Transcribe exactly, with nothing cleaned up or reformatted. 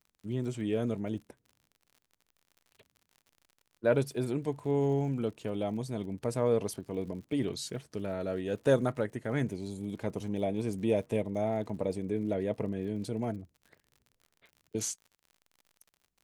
viviendo su vida normalita. Claro, es, es un poco lo que hablábamos en algún pasado de respecto a los vampiros, ¿cierto? La, la vida eterna prácticamente, esos catorce mil años es vida eterna a comparación de la vida promedio de un ser humano. Es,